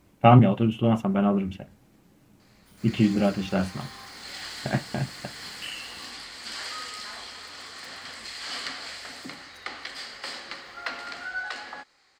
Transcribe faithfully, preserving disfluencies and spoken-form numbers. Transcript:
Tamam ya, otobüs kullanırsan ben alırım seni. iki yüz lira ateşlersin abi.